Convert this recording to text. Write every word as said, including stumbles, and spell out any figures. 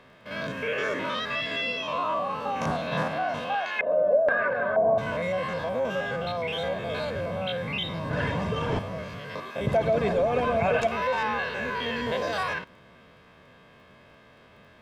Ahí está, cabrito. Ahora, ahora.